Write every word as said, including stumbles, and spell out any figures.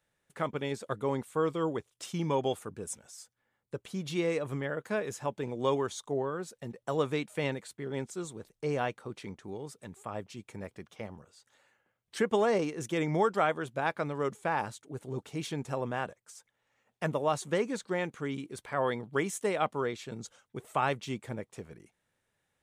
Companies are going further with T-Mobile for Business. The P G A of America is helping lower scores and elevate fan experiences with A I coaching tools and five G connected cameras. triple A is getting more drivers back on the road fast with location telematics. And the Las Vegas Grand Prix is powering race day operations with five G connectivity.